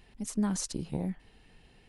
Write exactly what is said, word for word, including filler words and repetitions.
It's nasty here.